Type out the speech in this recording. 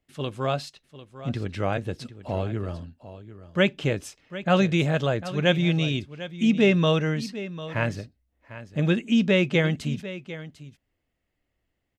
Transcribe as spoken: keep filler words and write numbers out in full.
full of rust, full of rust into a drive that's a drive all, your that's all your own. Brake kits, Brake L E D kits, headlights, L E D whatever, you headlights whatever you need. eBay Motors, eBay Motors has, it. has it. And with eBay Guaranteed, eBay Guaranteed